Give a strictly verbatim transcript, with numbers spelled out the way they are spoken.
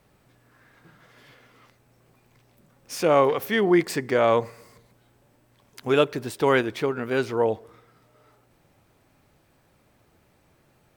So a few weeks ago, we looked at the story of the children of Israel